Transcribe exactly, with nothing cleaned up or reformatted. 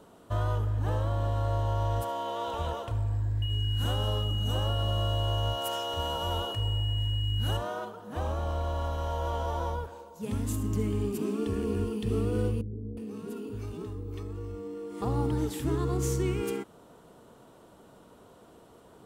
Yesterday, all my troubles seem